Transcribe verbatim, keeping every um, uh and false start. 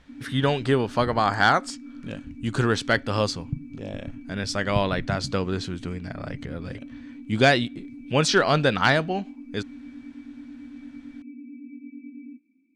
if you don't give a fuck about hats, yeah, you could respect the hustle. Yeah. And it's like, oh, like that's dope. This was doing that. Like, uh, like you got once you're undeniable.